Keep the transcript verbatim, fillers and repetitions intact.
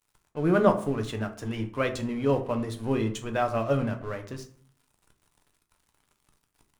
But we were not foolish enough to leave Greater New York on this voyage without our own apparatus.